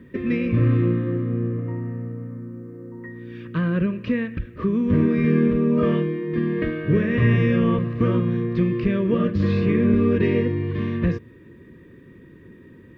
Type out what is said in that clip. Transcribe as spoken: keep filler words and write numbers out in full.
me. I don't care who you are, where you're from, don't care what you did.